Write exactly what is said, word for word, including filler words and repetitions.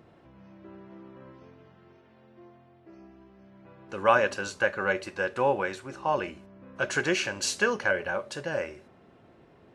The rioters decorated their doorways with holly, a tradition still carried out today.